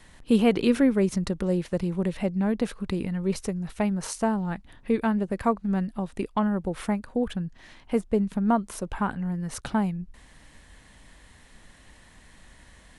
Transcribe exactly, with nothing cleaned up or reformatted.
He had every reason to believe that he would have had no difficulty in arresting the famous Starlight, who, under the cognomen of the Honourable Frank Horton, has been for months a partner in this claim.